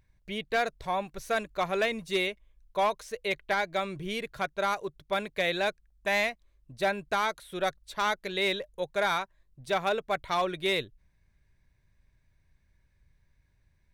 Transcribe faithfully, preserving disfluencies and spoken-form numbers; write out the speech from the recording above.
Peter Thompson कहलनि जे COX एकटा गम्भीर खतरा उत्पन्न कयलक तेँ जनताक सुरक्षाक लेल ओकरा जहल पठाओल गेल।